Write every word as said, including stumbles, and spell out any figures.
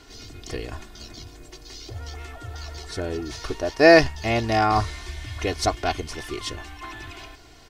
There you go. So put that there, and now get sucked back into the future.